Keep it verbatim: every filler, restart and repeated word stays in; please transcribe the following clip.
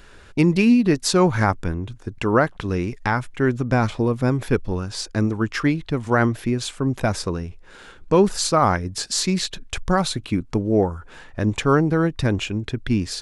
Indeed, it so happened that directly after the battle of Amphipolis and the retreat of Ramphius from Thessaly, both sides ceased to prosecute the war and turned their attention to peace.